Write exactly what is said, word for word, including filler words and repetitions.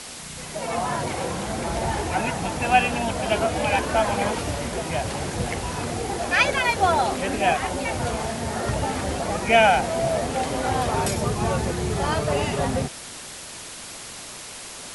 আমি ধরতে পারিনি মূর্তিটা তোমার একটা মনে হচ্ছে Yeah.